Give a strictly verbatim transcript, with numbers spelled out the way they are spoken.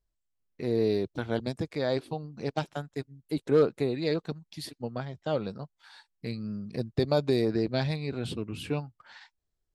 Eh, pues realmente que iPhone es bastante, y creo, creería yo que es muchísimo más estable, ¿no? En, en temas de, de imagen y resolución.